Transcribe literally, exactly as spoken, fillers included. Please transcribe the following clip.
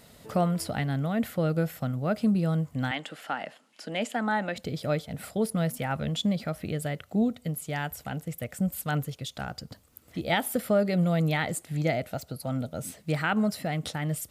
Willkommen zu einer neuen Folge von Working Beyond nine to five. Zunächst einmal möchte ich euch ein frohes neues Jahr wünschen. Ich hoffe, ihr seid gut ins Jahr zwanzig sechsundzwanzig gestartet. Die erste Folge im neuen Jahr ist wieder etwas Besonderes. Wir haben uns für ein kleines